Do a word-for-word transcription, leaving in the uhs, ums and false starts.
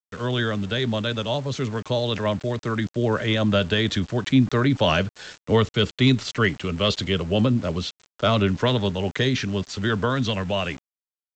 earlier in the day Monday that officers were called at around four thirty-four a.m. that day to fourteen thirty-five North fifteenth Street to investigate a woman that was found in front of the location with severe burns on her body.